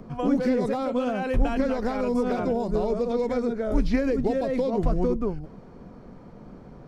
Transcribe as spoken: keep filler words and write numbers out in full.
O que jogar no lugar do Ronaldo, o dinheiro é igual pra todo mundo.